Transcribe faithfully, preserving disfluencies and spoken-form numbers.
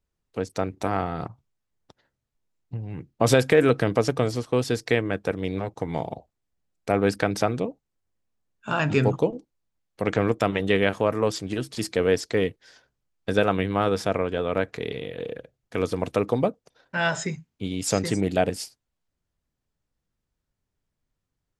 pues tanta... mm, O sea, es que lo que me pasa con esos juegos es que me termino como tal vez cansando Ah, un entiendo. poco. Por ejemplo, también llegué a jugar los Injustice, que ves que es de la misma desarrolladora que, que los de Mortal Kombat, Ah, sí. y son Sí, sí. similares.